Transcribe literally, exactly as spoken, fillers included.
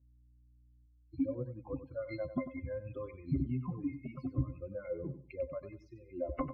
y logra encontrarla patinando en el viejo edificio abandonado que aparece en la